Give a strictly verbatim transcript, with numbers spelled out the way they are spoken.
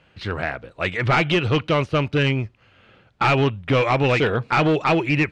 your habit. Like if I get hooked on something, I will go. I will like. Sure. I will. I will eat it